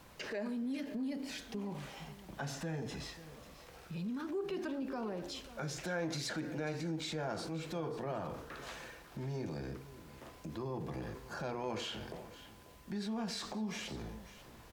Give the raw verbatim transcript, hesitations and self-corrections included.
Ой, нет, нет, что? Останьтесь. Я не могу, Петр Николаевич. Останьтесь хоть на один час. Ну что вы, право. Милая, добрая, хорошая. Без вас скучно.